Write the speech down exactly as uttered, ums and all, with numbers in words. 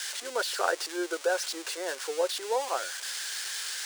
You must try to do the best you can for what you are.